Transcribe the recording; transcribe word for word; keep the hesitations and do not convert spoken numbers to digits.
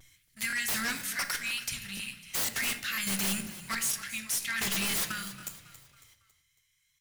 There is room for creativity, supreme piloting, or supreme strategy as well.